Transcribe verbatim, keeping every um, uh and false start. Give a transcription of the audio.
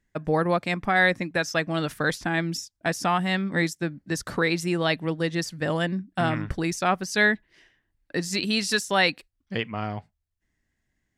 a Boardwalk Empire. I think that's like one of the first times I saw him, where he's the this crazy like religious villain um, mm. police officer. It's, he's just like Eight Mile.